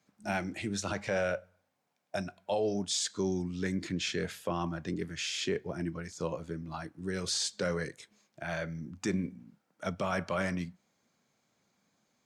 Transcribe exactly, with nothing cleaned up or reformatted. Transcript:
Um, he was like a an old school Lincolnshire farmer, didn't give a shit what anybody thought of him, like real stoic, um, didn't abide by any